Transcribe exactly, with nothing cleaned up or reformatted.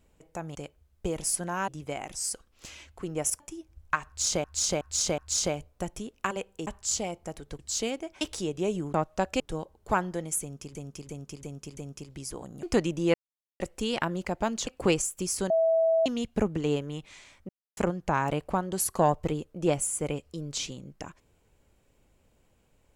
completamente personale, diverso. Quindi ascolti, accettati alle e accetta tutto che succede e chiedi aiuto quando ne senti il, senti il, senti il, senti il, senti il bisogno. Sento di dirti, amica pancione, questi sono i primi problemi da affrontare quando scopri di essere incinta.